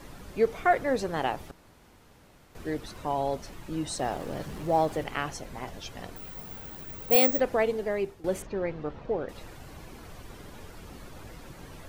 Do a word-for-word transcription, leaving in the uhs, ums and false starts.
Your partners in that effort, groups called U S O and Walden Asset Management, they ended up writing a very blistering report.